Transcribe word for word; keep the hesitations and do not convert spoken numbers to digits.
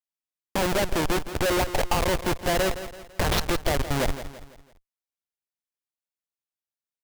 pairatu dut delako arrozitzaren kasketaldia.